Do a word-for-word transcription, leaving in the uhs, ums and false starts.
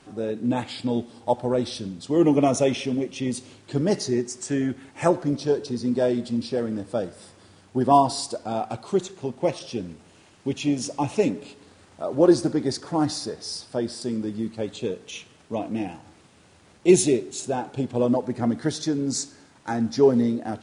the National Operations. We're an organisation which is committed to helping churches engage in sharing their faith. We've asked uh, a critical question, which is, I think, uh, what is the biggest crisis facing the U K church right now? Is it that people are not becoming Christians and joining our